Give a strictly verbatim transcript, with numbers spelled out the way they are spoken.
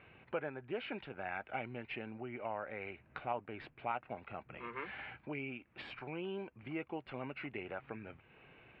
But in addition to that, I mentioned we are a cloud-based platform company. Mm-hmm. We stream vehicle telemetry data from the